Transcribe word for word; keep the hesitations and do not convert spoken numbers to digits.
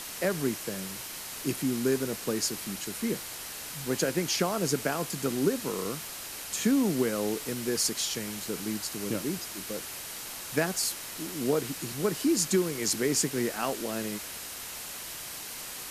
everything if you live in a place of future fear, which I think Sean is about to deliver to Will in this exchange that leads to what yeah. it leads to. But that's what he, what he's doing is basically outlining